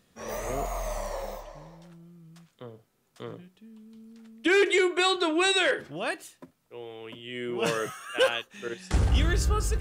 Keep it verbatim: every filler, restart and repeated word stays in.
Uh, uh. Dude, you built a wither! What? Oh, you what? are a bad person. You were supposed to